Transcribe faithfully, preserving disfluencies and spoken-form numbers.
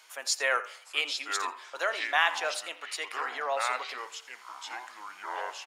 defense there in Houston. Are there any matchups in particular you're also looking at? Matchups in particular you're also